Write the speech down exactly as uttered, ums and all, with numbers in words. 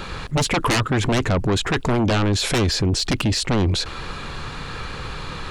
Mister Crocker's makeup was trickling down his face in sticky streams.